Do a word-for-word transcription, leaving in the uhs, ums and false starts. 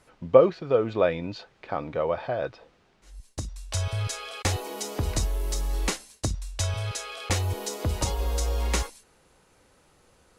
both of those lanes can go ahead.